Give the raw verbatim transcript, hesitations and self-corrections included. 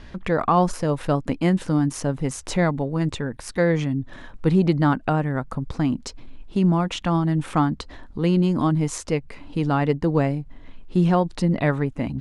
Doctor also felt the influence of his terrible winter excursion, but he did not utter a complaint. He marched on in front, leaning on his stick. He lighted the way. He helped in everything.